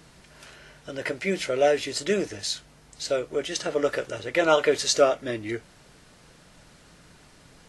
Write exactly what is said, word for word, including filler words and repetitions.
And the computer allows you to do this. So we'll just have a look at that. Again, I'll go to Start Menu.